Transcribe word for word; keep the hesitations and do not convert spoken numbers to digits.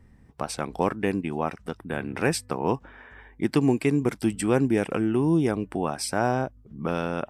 pasang korden di warteg dan resto itu mungkin bertujuan biar elu yang puasa be,